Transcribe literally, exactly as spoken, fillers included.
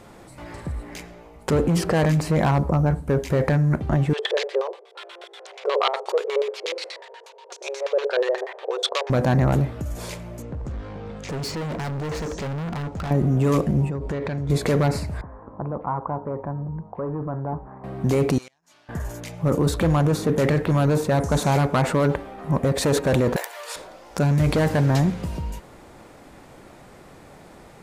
तो इस कारण से आप अगर पैटर्न यूज करते हो तो आपको एक चीज इनेबल कर लेना है, उसको हम बताने वाले। तो इससे आप देख सकते हो ना, आपका जो जो पैटर्न जिसके पास मतलब आपका पैटर्न कोई भी बंदा देख लिया और उसके मदद से पैटर्न की मदद से आपका सारा पासवर्ड एक्सेस कर लेता है। तो हमें क्या करना है,